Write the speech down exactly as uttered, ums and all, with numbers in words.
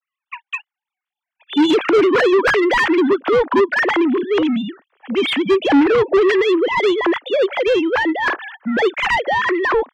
Bishuti ya mruku na naiwari na kia ikari wanda. Baikaraga na